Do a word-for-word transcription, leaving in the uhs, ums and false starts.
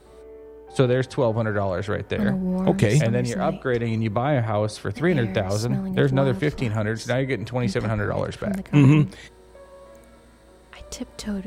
So there's twelve hundred dollars right there. Okay. And then you're upgrading and you buy a house for three hundred thousand dollars. There's another fifteen hundred dollars. So now you're getting twenty-seven hundred dollars back. Mm-hmm. I tiptoed